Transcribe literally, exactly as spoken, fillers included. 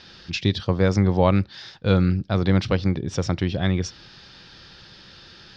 Stehtraversen geworden. Ähm, also dementsprechend ist das natürlich einiges.